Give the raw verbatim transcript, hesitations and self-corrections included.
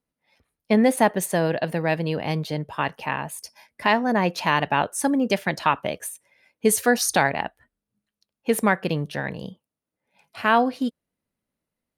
In this episode of the Revenue Engine podcast, Kyle and I chat about so many different topics. His first startup, his marketing journey, how he